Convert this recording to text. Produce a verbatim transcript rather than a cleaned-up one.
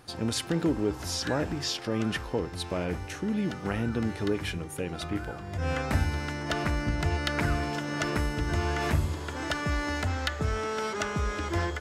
and was sprinkled with slightly strange quotes by a truly random collection of famous people.